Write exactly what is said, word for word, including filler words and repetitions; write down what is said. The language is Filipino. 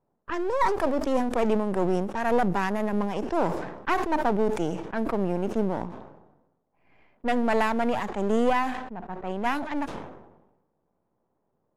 Ano ang kabutihang pwede mong gawin para labanan ang mga ito at mapabuti ang community mo? Nang malaman ni Atalia na patay na ang anak